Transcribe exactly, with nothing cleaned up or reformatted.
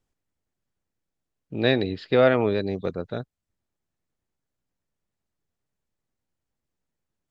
नहीं नहीं, इसके बारे में मुझे नहीं पता था।